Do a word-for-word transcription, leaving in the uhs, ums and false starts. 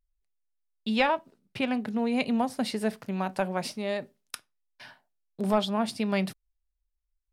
I ja pielęgnuję i mocno siedzę w klimatach właśnie uważności, mindfulness.